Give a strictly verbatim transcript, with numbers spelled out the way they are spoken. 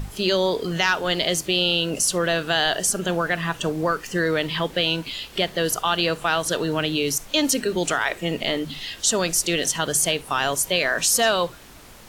feel that one as being sort of uh, something we're going to have to work through and helping get those audio files that we want to use into Google Drive and, and showing students how to save files there. So